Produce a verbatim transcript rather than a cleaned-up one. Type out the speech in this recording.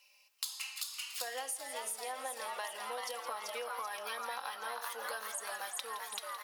Farasi ni mnyama nambari moja kwa mbio kwa wanyama anaofuga Mzee Matovu.